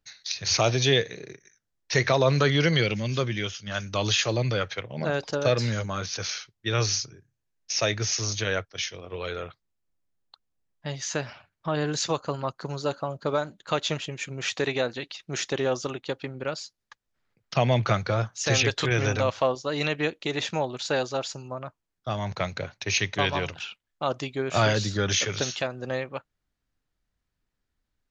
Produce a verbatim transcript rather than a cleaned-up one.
İşte sadece tek alanda yürümüyorum, onu da biliyorsun. Yani dalış falan da yapıyorum ama Evet, evet. kurtarmıyor maalesef. Biraz saygısızca yaklaşıyorlar olaylara. Neyse. Hayırlısı bakalım hakkımızda kanka. Ben kaçayım şimdi, şu müşteri gelecek. Müşteriye hazırlık yapayım biraz. Tamam kanka, Seni de teşekkür tutmayayım daha ederim. fazla. Yine bir gelişme olursa yazarsın bana. Tamam kanka, teşekkür ediyorum. Tamamdır. Hadi Ay, hadi görüşürüz. Öptüm, görüşürüz. kendine iyi bak.